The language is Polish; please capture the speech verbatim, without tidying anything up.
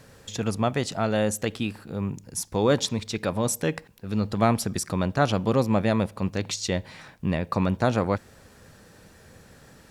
jeszcze rozmawiać, ale z takich um, społecznych ciekawostek wynotowałem sobie z komentarza, bo rozmawiamy w kontekście komentarza właśnie